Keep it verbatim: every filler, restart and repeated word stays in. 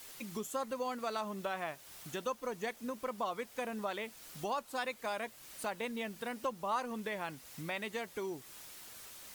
ਗੁੱਸਾ ਦਿਵਾਉਣ ਵਾਲਾ ਹੁੰਦਾ ਹੈ ਜਦੋਂ ਪ੍ਰੋਜੈਕਟ ਨੂੰ ਪ੍ਰਭਾਵਿਤ ਕਰਨ ਵਾਲੇ ਬਹੁਤ ਸਾਰੇ ਕਾਰਕ ਸਾਡੇ ਨਿਯੰਤਰਣ ਤੋਂ ਬਾਹਰ ਹੁੰਦੇ ਹਨ। Manager to